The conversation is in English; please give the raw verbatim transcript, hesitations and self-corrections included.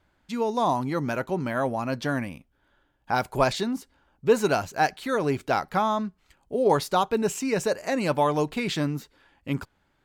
you along your medical marijuana journey. Have questions? Visit us at curaleaf dot com or stop in to see us at any of our locations, including